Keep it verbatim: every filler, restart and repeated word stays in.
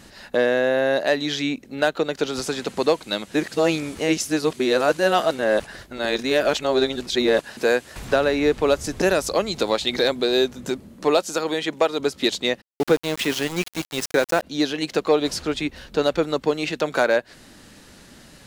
L G na konektorze w zasadzie to pod oknem. Tylko i nie zobie ladelane. Aż nowy do żyje. Te dalej Polacy teraz oni to właśnie grają. Polacy zachowują się bardzo bezpiecznie. Upewniają się, że nikt ich nie skraca i jeżeli ktokolwiek skróci, to na pewno poniesie tą karę.